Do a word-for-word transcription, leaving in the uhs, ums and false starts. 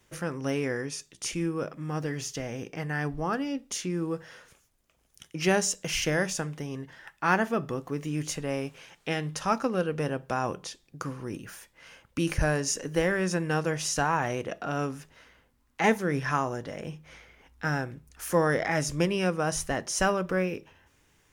different layers to Mother's Day, and I wanted to just share something out of a book with you today and talk a little bit about grief, because there is another side of every holiday. Um, for as many of us that celebrate,